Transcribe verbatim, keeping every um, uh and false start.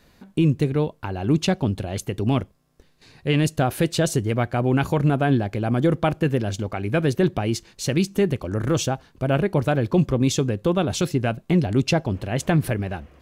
íntegro a la lucha contra este tumor. En esta fecha se lleva a cabo una jornada en la que la mayor parte de las localidades del país se viste de color rosa para recordar el compromiso de toda la sociedad en la lucha contra esta enfermedad.